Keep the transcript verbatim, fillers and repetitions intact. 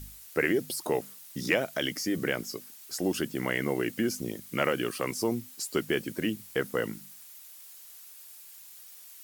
Привет, Псков! Я Алексей Брянцев. Слушайте мои новые песни на радио Шансон сто пять и три эф эм.